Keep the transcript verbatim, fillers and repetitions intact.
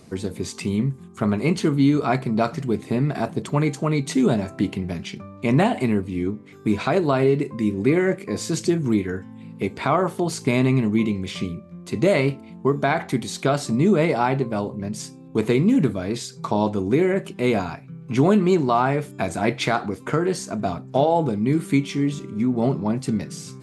members of his team from an interview I conducted with him at the twenty twenty-two N F B convention. In that interview, we highlighted the Lyric Assistive Reader, a powerful scanning and reading machine. Today, we're back to discuss new A I developments with a new device called the Lyric A I. Join me live as I chat with Curtis about all the new features you won't want to miss.